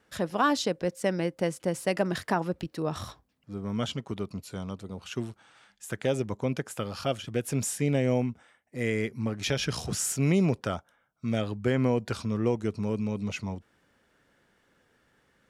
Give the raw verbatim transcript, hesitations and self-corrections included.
חברה שבעצם תעשה גם מחקר ופיתוח. זה ממש נקודות מצוינות, וגם חשוב להסתכל על זה בקונטקסט הרחב, שבעצם סין היום אה, מרגישה שחוסמים אותה מהרבה מאוד טכנולוגיות מאוד מאוד משמעותיות.